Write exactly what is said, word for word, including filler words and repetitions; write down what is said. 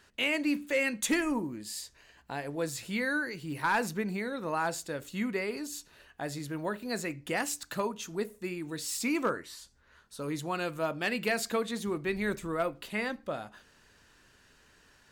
Andy Fantuz uh, was here. He has been here the last uh, few days as he's been working as a guest coach with the receivers. So he's one of uh, many guest coaches who have been here throughout camp. Uh,